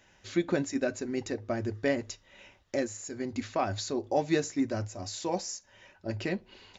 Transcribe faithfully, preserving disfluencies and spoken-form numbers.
frequency that's emitted by the bat as seventy-five. So obviously that's our source. Okay,